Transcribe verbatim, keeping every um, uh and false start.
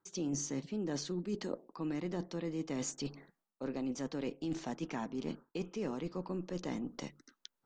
Si distinse fin da subito come redattore dei testi, organizzatore infaticabile e teorico competente.